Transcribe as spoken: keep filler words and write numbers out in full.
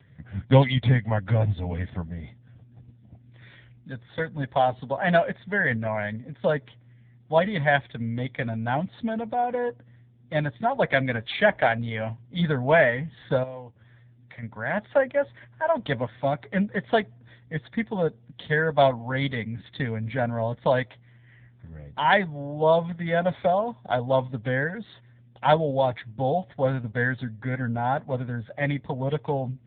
Don't you take my guns away from me. It's certainly possible. I know, it's very annoying. It's like, why do you have to make an announcement about it? And it's not like I'm going to check on you either way, so congrats, I guess. I don't give a fuck. And it's like, it's people that care about ratings, too, in general. It's like, right. I love the N F L. I love the Bears. I will watch both, whether the Bears are good or not, whether there's any political